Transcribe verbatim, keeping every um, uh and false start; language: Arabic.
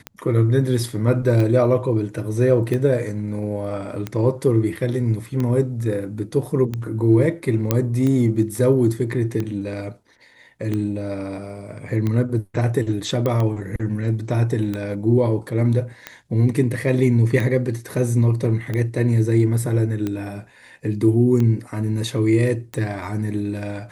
كنا بندرس في مادة ليها علاقة بالتغذية وكده، إنه التوتر بيخلي إنه في مواد بتخرج جواك. المواد دي بتزود فكرة ال ال- الهرمونات بتاعة الشبع والهرمونات بتاعة الجوع والكلام ده. وممكن تخلي إنه في حاجات بتتخزن أكتر من حاجات تانية، زي مثلا ال- الدهون عن النشويات عن